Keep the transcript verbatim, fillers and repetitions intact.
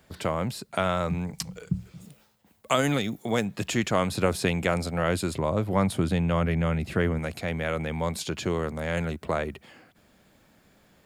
times. Um, only when the two times that I've seen Guns N' Roses live, once was in nineteen ninety-three when they came out on their Monster Tour and they only played